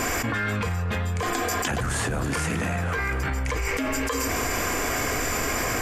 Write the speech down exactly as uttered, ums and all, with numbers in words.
la douceur de ses lèvres.